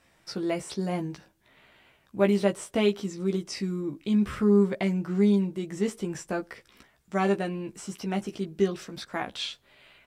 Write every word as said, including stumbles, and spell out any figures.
so less land. What is at stake is really to improve and green the existing stock rather than systematically build from scratch.